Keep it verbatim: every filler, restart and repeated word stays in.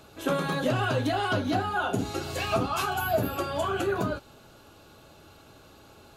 Yeah, yeah, yeah. All I ever wanted was